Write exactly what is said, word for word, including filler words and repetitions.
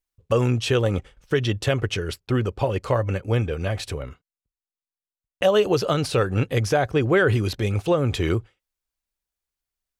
bone-chilling, frigid temperatures through the polycarbonate window next to him. Elliot was uncertain exactly where he was being flown to,